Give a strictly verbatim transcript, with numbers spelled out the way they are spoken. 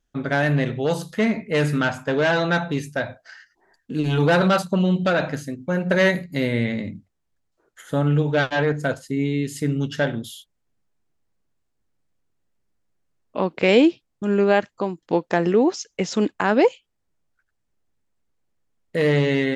Encontrar en el bosque. Es más, te voy a dar una pista. El lugar más común para que se encuentre eh, son lugares así sin mucha luz. Ok, un lugar con poca luz. ¿Es un ave? Eh,